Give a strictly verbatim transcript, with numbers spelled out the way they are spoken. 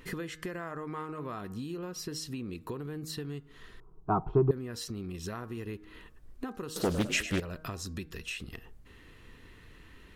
Veškerá románová díla se svými konvencemi a předem jasnými závěry naprosto vyčpěle a zbytečně.